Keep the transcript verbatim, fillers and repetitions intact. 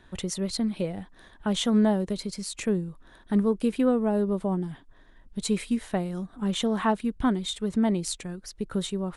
what is written here, I shall know that it is true, and will give you a robe of honor. But if you fail, I shall have you punished with many strokes, because you are